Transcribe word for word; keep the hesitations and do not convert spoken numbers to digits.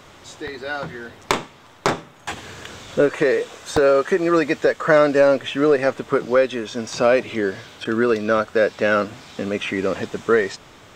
stays out here. Okay, so couldn't really get that crown down because you really have to put wedges inside here to really knock that down and make sure you don't hit the brace.